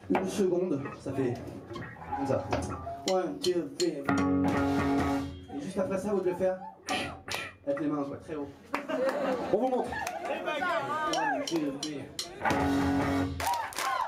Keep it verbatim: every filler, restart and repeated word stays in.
Une seconde, ça fait comme ça. One, two, three. Et juste après ça, vous devez faire avec les mains, quoi, très haut. On vous montre. One, two, three.